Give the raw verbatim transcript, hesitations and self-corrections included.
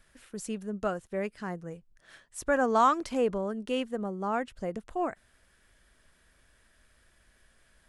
received them both very kindly, spread a long table, and gave them a large plate of pork.